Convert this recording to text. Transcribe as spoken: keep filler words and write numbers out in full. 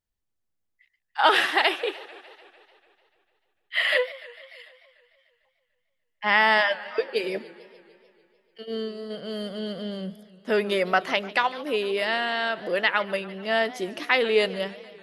Ờ, đấy. À, thử nghiệm. Ừm, ừm, ừm, ừm. Thử nghiệm mà thành công thì, a, bữa nào mình, ơ, triển khai liền à.